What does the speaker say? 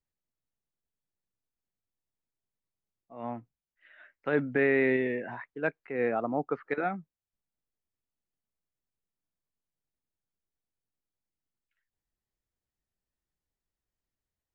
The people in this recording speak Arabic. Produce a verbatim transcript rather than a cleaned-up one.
اه. طيب، آه، هحكي لك آه، على موقف كده.